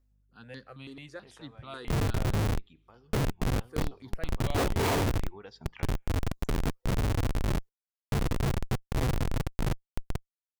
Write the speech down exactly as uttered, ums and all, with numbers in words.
And then, I mean, he's actually played. Uh, I feel he played well. Figura central.